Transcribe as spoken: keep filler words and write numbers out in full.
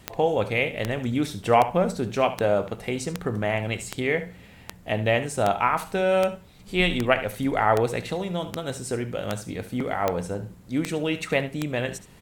pole, okay, and then we use droppers to drop the potassium permanganate here, and then uh, after here you write a few hours, actually not, not necessary, but it must be a few hours, uh, usually twenty minutes